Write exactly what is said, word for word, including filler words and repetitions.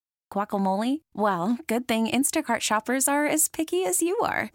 Guacamole? Well, good thing Instacart shoppers are as picky as you are.